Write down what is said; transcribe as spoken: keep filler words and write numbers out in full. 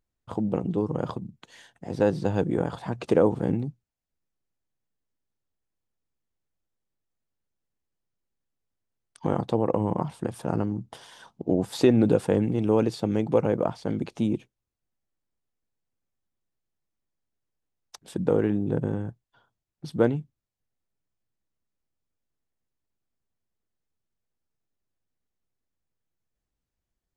هياخد بلندور وهياخد حذاء الذهبي وهياخد حاجات كتير أوي، فاهمني؟ هو يعتبر اه أحسن لاعب في العالم، وفي سنه ده فاهمني، اللي هو لسه لما يكبر هيبقى أحسن بكتير. في الدوري الإسباني.